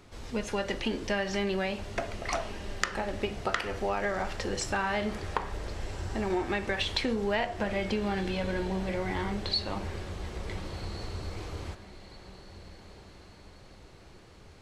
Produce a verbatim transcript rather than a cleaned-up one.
with what the paint does anyway. Got a big bucket of water off to the side. I don't want my brush too wet, but I do want to be able to move it around, so.